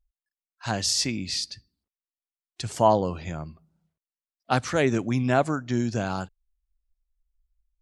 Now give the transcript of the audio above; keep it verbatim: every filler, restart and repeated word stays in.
has ceased to follow Him. I pray that we never do that.